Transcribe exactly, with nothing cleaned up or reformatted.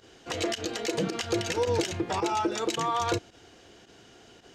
Oh, Parliament.